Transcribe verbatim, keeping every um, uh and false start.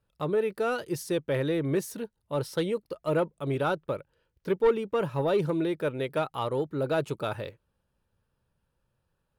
America इससे पहले मिस्र और संयुक्त अरब अमीरात पर त्रिपोली पर हवाई हमले करने का आरोप लगा चुका है।